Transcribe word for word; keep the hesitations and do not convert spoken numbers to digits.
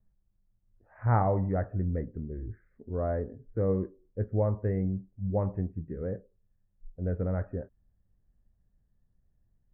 how you actually make the move, right? So it's one thing wanting to do it, and there's another actually